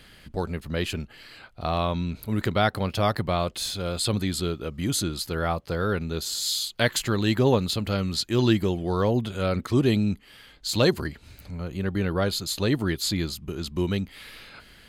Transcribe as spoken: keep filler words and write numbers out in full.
important information. Um, when we come back, I want to talk about uh, some of these uh, abuses that are out there in this extra-legal and sometimes illegal world, uh, including slavery. Uh, you know, being a rise that slavery at sea is, is booming.